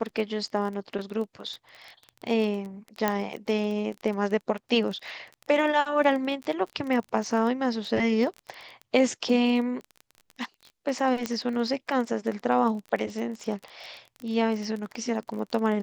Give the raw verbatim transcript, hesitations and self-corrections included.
porque yo estaba en otros grupos eh, ya de, de temas deportivos. Pero laboralmente lo que me ha pasado y me ha sucedido es que mm, pues a veces uno se cansa del trabajo presencial y a veces uno quisiera como tomar el